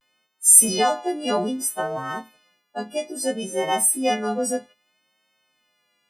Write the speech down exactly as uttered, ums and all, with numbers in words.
Si ja el teníeu instal·lat, aquest us avisarà si hi ha noves actualitzacions.